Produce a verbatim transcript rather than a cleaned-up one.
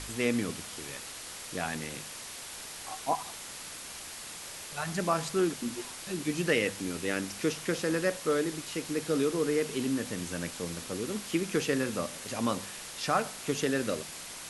izleyemiyorduk gibi. Yani a- bence başlığı gücü de yetmiyordu. Yani köş köşeler hep böyle bir şekilde kalıyordu. Orayı hep elimle temizlemek zorunda kalıyordum. Kivi köşeleri de aman Shark köşeleri de alın.